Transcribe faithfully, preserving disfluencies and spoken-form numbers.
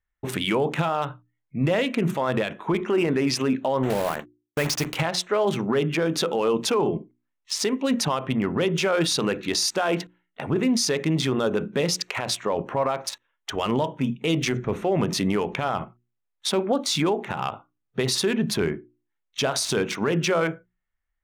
for your car, now you can find out quickly and easily online thanks to Castrol's Rego to Oil tool. Simply type in your Rego, select your state, and within seconds you'll know the best Castrol products to unlock the edge of performance in your car. So what's your car best suited to? Just search Rego